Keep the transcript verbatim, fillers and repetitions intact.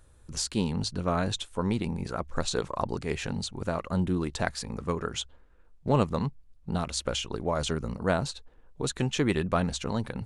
the schemes devised for meeting these oppressive obligations without unduly taxing the voters. One of them, not especially wiser than the rest, was contributed by Mister Lincoln.